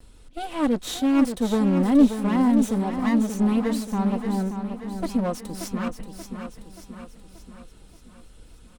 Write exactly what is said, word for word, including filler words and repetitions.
He had a chance to win many friends and have all his neighbors fond of him, but he was too sloppy.